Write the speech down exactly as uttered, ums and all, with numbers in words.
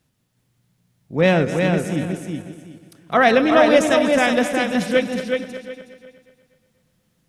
Well, well, let me see. All right, let me not waste any time. Let's take this drink.